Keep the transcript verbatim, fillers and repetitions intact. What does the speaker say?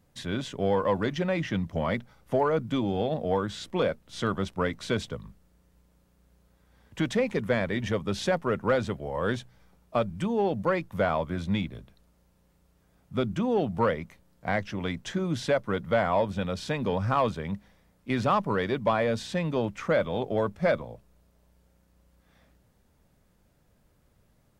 or origination point for a dual or split surface brake system. To take advantage of the separate reservoirs, a dual brake valve is needed. The dual brake, actually two separate valves in a single housing, is operated by a single treadle or pedal.